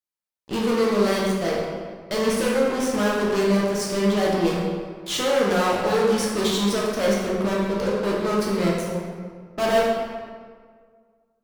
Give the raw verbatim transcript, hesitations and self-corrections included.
even in the landscape, and the servant may smile again at the strange idea. Sure now, all these questions of taste and comfort ought not to matter, but I